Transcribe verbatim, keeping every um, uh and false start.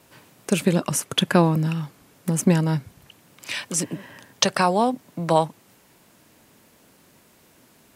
Też wiele osób czekało na, na zmianę. Z, czekało, bo